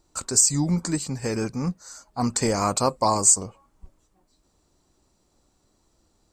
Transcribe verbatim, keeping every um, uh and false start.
des jugendlichen Helden am Theater Basel.